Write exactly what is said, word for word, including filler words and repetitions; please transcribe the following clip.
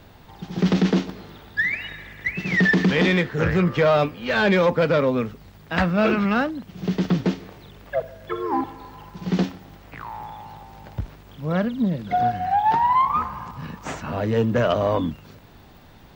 Belini kırdım ki ağam, yani o kadar olur. Aferin lan! Bu herif nerede? Sayende ağam!